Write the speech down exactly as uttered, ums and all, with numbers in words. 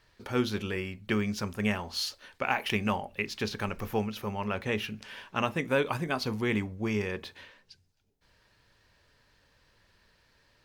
supposedly doing something else, but actually not. It's just a kind of performance film on location. And I think though I think that's a really weird